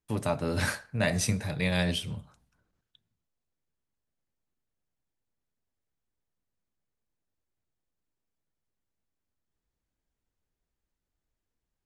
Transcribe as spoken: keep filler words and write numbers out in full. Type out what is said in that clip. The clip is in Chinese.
复杂的男性谈恋爱是吗？